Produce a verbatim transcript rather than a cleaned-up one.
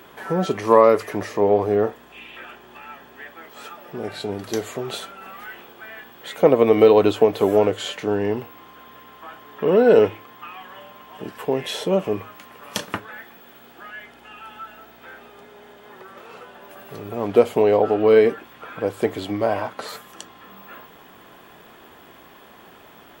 There's a drive control here. Makes any difference. It's kind of in the middle. I just went to one extreme. Oh yeah, eight point seven. And now I'm definitely all the way at what I think is max.